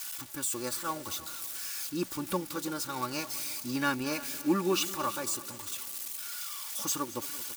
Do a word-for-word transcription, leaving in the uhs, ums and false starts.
부패 속에 살아온 것인가. 이 분통 터지는 상황에 이남이의 울고 싶어라가 있었던 거죠. 호소록도